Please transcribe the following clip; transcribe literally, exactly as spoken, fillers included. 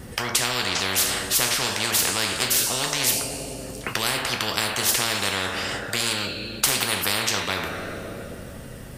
brutality, there's sexual abuse, and like it's all these black people at this time that are being taken advantage of by